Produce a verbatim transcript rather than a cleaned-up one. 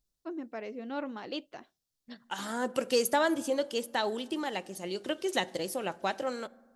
Pues me pareció normalita. Ah, porque estaban diciendo que esta última, la que salió, creo que es la tres o la cuatro, ¿no?